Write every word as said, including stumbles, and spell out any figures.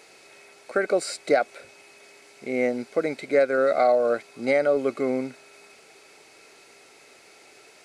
critical step in putting together our Nano Lagoon